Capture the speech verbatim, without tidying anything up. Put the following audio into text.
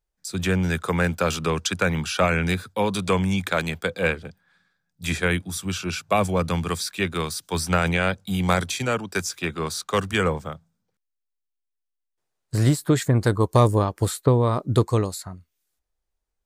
Codzienny komentarz do czytań mszalnych od dominikanie kropka p l. Dzisiaj usłyszysz Pawła Dąbrowskiego z Poznania i Marcina Ruteckiego z Korbielowa. Z listu świętego Pawła Apostoła do Kolosan.